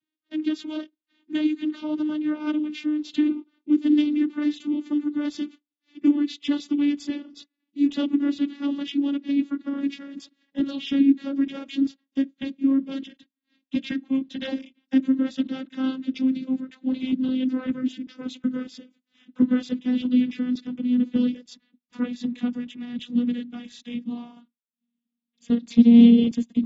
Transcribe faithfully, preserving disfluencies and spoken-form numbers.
And guess what? Now you can call them on your auto insurance too, with the Name Your Price tool from Progressive. It works just the way it sounds. You tell Progressive how much you want to pay for car insurance, and they'll show you coverage options that fit your budget. Get your quote today at Progressive dot com to join the over twenty-eight million drivers who trust Progressive. Progressive Casualty Insurance Company and Affiliates. Price and coverage match limited by state law. So today, just